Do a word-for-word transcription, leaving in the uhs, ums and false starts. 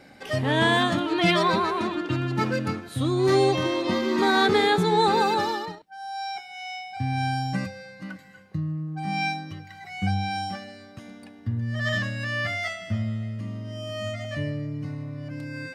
Sous ma maison.